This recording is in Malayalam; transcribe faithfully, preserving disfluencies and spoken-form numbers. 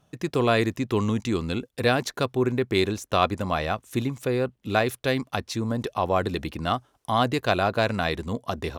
ആയിരത്തി തൊള്ളായിരത്തി തൊണ്ണൂറ്റിയൊന്നിൽ രാജ് കപൂറിന്റെ പേരിൽ സ്ഥാപിതമായ Filmfare life time achievement award ലഭിക്കുന്ന ആദ്യ കലാകാരനായിരുന്നു അദ്ദേഹം.